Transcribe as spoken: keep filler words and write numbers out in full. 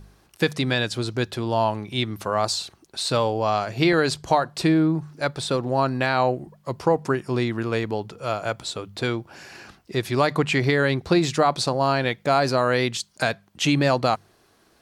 fifty minutes was a bit too long even for us. So uh, here is part two, episode one, now appropriately relabeled uh, episode two. If you like what you're hearing, please drop us a line at guysrage at gmail dot com.